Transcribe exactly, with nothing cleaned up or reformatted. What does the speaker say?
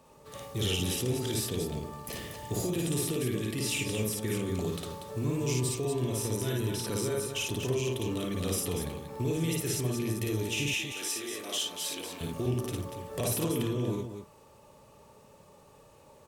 и Рождеством Христовым. Уходит в историю две тысячи двадцать первый год. Мы можем с полным осознанием сказать, что прожит он нами достойно. Мы вместе смогли сделать чище и красивее наши населенные пункты, построили новую